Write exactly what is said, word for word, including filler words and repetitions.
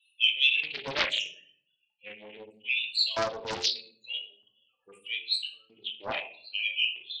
They made the direction, and when the queen saw the rose and gold, her face turned as white as ashes.